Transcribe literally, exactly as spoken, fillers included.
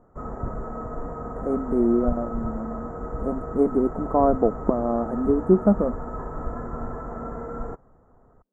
Em thì uh, em em thì cũng coi một uh, hình như trước hết rồi.